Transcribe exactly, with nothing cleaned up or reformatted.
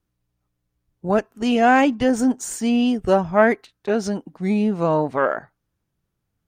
What the eye doesn't see, the heart doesn't grieve over.